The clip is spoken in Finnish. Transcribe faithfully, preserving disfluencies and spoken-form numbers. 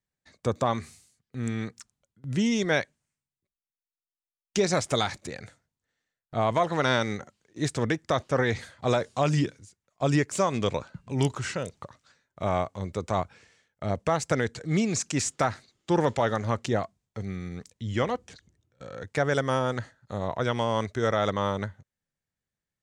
Tota, mm, viime kesästä lähtien uh, Valko-Venäjän istuva diktaattori Ale- Ali- Aleksandr Lukashenko uh, on tota, uh, päästänyt Minskistä turvapaikanhakija um, jonot uh, kävelemään, uh, ajamaan, pyöräilemään